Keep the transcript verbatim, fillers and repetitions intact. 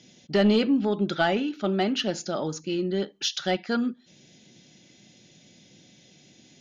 Daneben wurden drei von Manchester ausgehende Strecken